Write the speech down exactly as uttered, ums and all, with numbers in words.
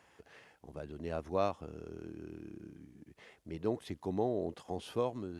on va donner à voir. Euh, mais donc, c'est comment on transforme